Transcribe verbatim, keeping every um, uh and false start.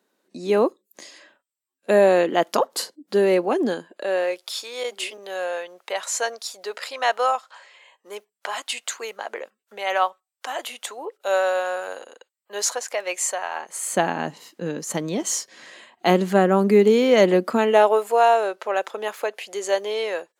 Yo, euh, la tante de Ewan, euh, qui est une, une personne qui, de prime abord, n'est pas du tout aimable. Mais alors, pas du tout. Euh, ne serait-ce qu'avec sa, sa, euh, sa nièce. Elle va l'engueuler. Elle, quand elle la revoit euh, pour la première fois depuis des années, euh,